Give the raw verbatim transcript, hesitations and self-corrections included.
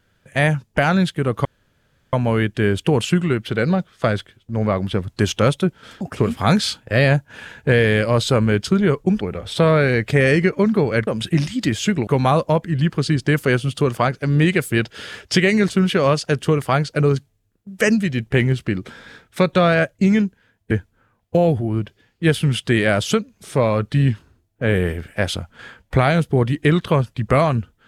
af Berlingske, der kommer et øh, stort cykelløb til Danmark. Faktisk, nogen vil argumentere for det største. Okay. Tour de France. Ja, ja. Øh, og som øh, tidligere umdrytter, så øh, kan jeg ikke undgå, at elite cykel går meget op i lige præcis det, for jeg synes, Tour de France er mega fedt. Til gengæld synes jeg også, at Tour de France er noget vanvittigt pengespil. For der er ingen øh, overhovedet. Jeg synes, det er synd for de øh, altså, plejehjemsbrugere, de ældre, de børn,